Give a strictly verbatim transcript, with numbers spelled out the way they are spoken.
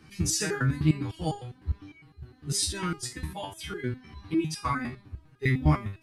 Consider mending the hole. The stones could fall through any time they wanted.